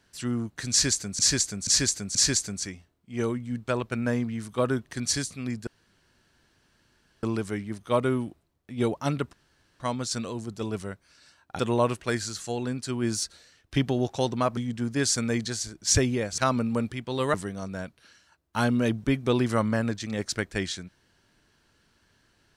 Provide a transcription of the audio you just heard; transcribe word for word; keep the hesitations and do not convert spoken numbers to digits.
through consistency, consistency, consistency. You know, you develop a name, you've got to consistently de deliver. You've got to, you know, under promise and over deliver. That a lot of places fall into is people will call them up, you do this, and they just say yes. Come, and when people are hovering on that, I'm a big believer on managing expectations.